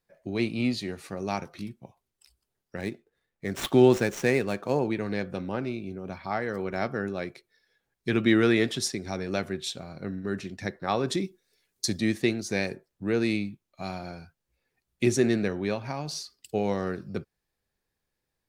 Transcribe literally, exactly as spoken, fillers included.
way easier for a lot of people, right? And schools that say like, oh, we don't have the money, you know, to hire or whatever, like it'll be really interesting how they leverage uh, emerging technology to do things that really uh, isn't in their wheelhouse or the